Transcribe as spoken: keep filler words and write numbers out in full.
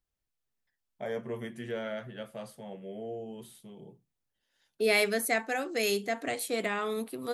Aí aproveito e já, já faço um almoço. E aí você aproveita para tirar um que